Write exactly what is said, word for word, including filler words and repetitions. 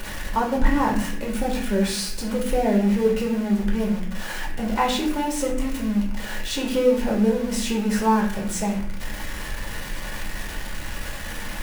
On the path in front of her stood the fairy who had given her the pin, and as she glanced at Tiffany, she gave a little mischievous laugh and said,